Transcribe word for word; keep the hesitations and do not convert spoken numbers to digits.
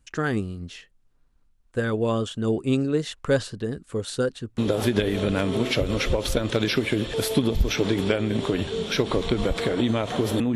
Strange. There was no English precedent for such a... De az idejében nem volt sajnos papszentelés, úgyhogy ez tudatosodik bennünk, hogy sokkal többet kell imádkozni.